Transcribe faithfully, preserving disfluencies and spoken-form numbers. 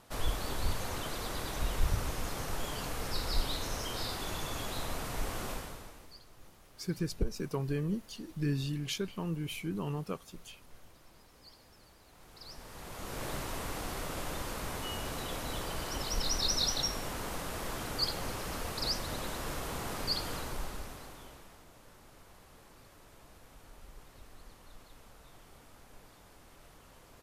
Cette espèce est endémique des îles Shetland du Sud en Antarctique.